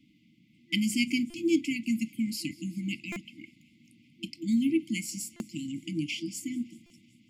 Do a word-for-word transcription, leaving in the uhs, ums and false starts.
And as I continue dragging the cursor over my artwork, it only replaces the color initially sampled.